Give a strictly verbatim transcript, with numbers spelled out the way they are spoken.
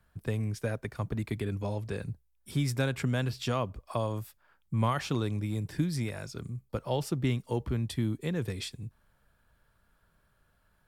things that the company could get involved in. He's done a tremendous job of marshaling the enthusiasm, but also being open to innovation.